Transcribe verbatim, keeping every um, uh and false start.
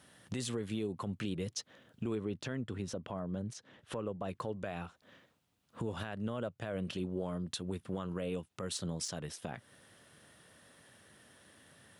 This review completed, Louis returned to his apartment, followed by Colbert, who had not apparently warmed with one ray of personal satisfaction.